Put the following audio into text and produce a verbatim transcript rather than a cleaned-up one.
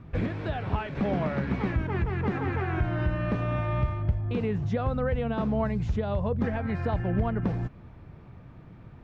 Hit that high porn. It is Joe on the Radio Now Morning Show. Hope you're having yourself a wonderful